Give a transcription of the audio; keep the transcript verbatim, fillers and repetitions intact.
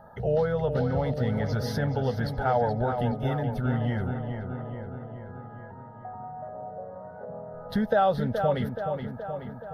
The oil of anointing is a symbol of His power working in and through you. two thousand twenty